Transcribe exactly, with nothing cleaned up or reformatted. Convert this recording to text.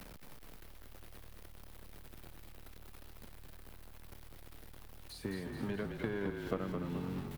Sí, mira que para mí